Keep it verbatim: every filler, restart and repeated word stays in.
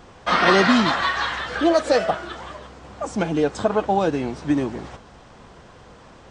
على بيه يلا تصيفط اسمح لي التخربيق هو هذا يونس بيني وبينك.